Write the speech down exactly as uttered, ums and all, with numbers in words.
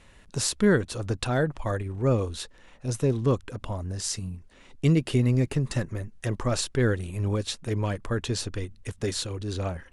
The spirits of the tired party rose as they looked upon this scene, indicating a contentment and prosperity in which they might participate if they so desired.